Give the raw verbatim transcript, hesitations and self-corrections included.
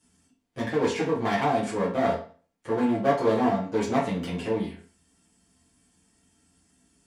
and cut a strip of my hide for a belt, for when you buckle it on, there's nothing can kill you."